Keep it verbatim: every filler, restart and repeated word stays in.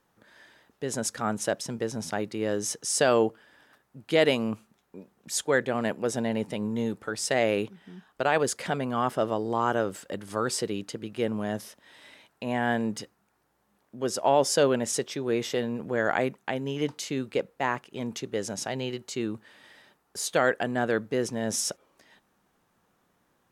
business concepts and business ideas. So getting Square Donut wasn't anything new per se, mm-hmm. but I was coming off of a lot of adversity to begin with, and was also in a situation where I, I needed to get back into business. I needed to start another business.